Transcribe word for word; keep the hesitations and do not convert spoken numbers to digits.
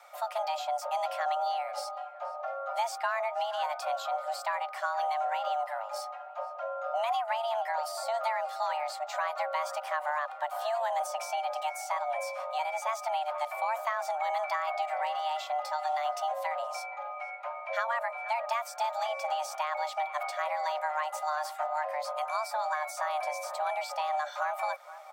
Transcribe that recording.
conditions in the coming years. This garnered media attention, who started calling them radium girls. Many radium girls sued their employers, who tried their best to cover up, but few women succeeded to get settlements, yet it is estimated that four thousand women died due to radiation till the nineteen thirties. However, their deaths did lead to the establishment of tighter labor rights laws for workers, and also allowed scientists to understand the harmful